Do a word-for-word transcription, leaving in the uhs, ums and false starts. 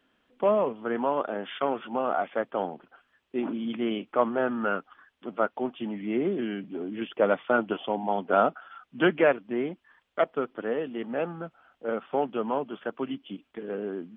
pas vraiment un changement à s'attendre. Et il est quand même, va continuer jusqu'à la fin de son mandat de garder à peu près les mêmes euh, fondements de sa politique. Euh,